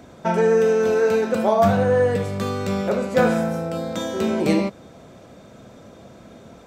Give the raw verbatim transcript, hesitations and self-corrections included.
To the forest, it was just